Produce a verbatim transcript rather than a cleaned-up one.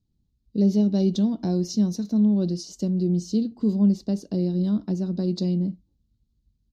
L'Azerbaïdjan a aussi un certain nombre de systèmes de missiles couvrant l'espace aérien azerbaïdjanais.